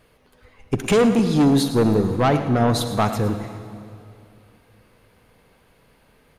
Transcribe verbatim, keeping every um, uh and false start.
It can be used when the right mouse button